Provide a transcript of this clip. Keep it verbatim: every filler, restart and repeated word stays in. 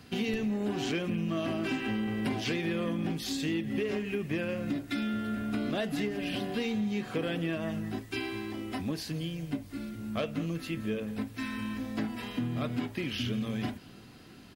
Ему жена, живем себе любя, надежды не храня, мы с ним одну тебя, а ты с женой